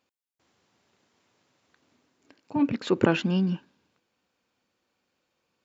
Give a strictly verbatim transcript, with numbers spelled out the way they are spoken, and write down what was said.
комплекс упражнений